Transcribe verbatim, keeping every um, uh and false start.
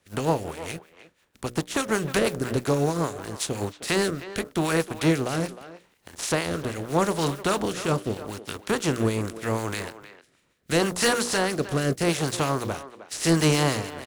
doorway, but the children begged them to go on, and so Tim picked away for dear life, and Sam did a wonderful double shuffle with the pigeon wing thrown in. Then Tim sang the plantation song about Cindy Ann